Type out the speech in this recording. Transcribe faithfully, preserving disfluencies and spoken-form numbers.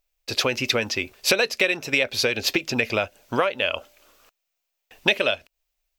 to twenty twenty. So let's get into the episode and speak to Nicola right now. Nicola,